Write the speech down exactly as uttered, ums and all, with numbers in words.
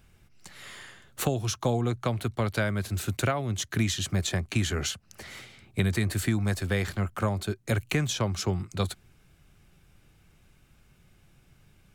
Volgens Kolen kampt de partij met een vertrouwenscrisis met zijn kiezers. In het interview met de Wegener-kranten erkent Samson dat